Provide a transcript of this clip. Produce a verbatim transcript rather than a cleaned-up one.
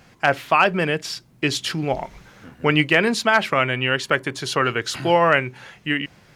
at five minutes is too long. Mm-hmm. When you get in Smash Run and you're expected to sort of explore and you're